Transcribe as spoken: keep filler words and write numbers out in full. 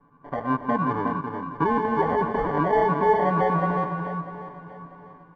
and said to him,